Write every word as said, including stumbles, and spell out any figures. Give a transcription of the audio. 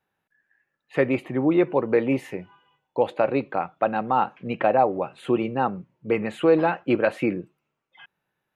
Se distribuye por Belice, Costa Rica, Panamá, Nicaragua, Surinam, Venezuela y Brasil.